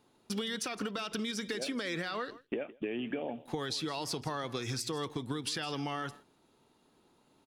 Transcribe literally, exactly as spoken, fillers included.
when you're talking about the music that yep. you made, Howard. Yep, there you go. Of course, you're also part of a historical group, Shalimar